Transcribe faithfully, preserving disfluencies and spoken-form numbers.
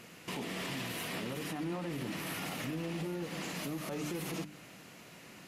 വളരെ ക്ഷമയോടെ ഇരിക്കും. അതിനു മുമ്പ് പൈസ എടുത്തിട്ട്